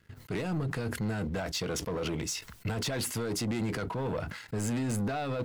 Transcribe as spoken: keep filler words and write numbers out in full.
Прямо как на даче расположились. Начальства тебе никакого, звезда в